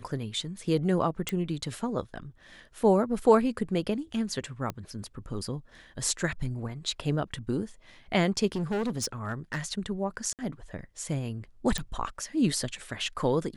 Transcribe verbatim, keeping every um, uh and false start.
inclinations, he had no opportunity to follow them, for, before he could make any answer to Robinson's proposal, a strapping wench came up to Booth, and, taking hold of his arm, asked him to walk aside with her, saying, "What a pox, are you such a fresh coal that